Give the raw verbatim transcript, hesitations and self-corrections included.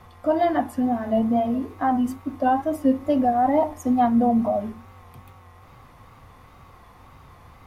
Con la nazionale dei ha disputato sette gare segnando un gol.